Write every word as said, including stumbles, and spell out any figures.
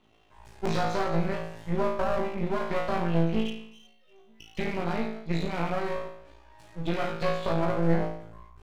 उस अवसर हमने युवा युवा नेता मिलन की टीम बनाई जिसमें हमारे जिला अध्यक्ष हमारे